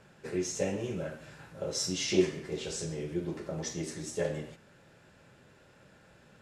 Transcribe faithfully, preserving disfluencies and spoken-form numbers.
христианина, священника, я сейчас имею в виду, потому что есть христиане